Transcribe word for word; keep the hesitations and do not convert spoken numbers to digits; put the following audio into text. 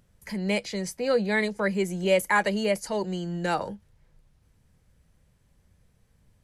connection, still yearning for his yes after he has told me no.